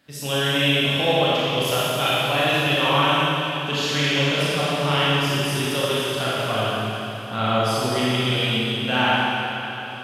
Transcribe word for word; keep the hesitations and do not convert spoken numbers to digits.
It's learning a whole bunch of cool stuff. Uh, Clyde has been on the stream with us a couple times. It's, it's always a ton of fun. Uh, so we're going to be doing that